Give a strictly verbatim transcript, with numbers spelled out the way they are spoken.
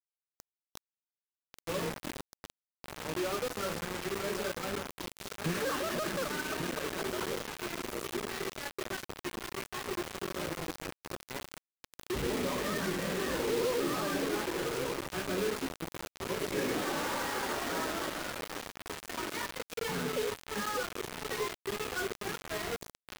On the other person, would you raise your hand?